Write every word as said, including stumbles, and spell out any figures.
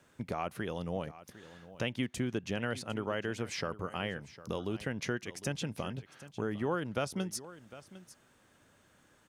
Godfrey, Illinois. Thank you to the generous underwriters of Sharper Iron, the Lutheran Church Extension Fund, where your investments